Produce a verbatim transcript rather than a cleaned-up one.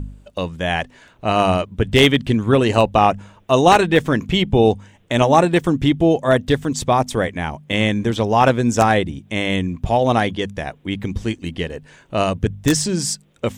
of that. Uh, but David can really help out a lot of different people, and a lot of different people are at different spots right now, and there's a lot of anxiety, and Paul and I get that. We completely get it. Uh, but this is a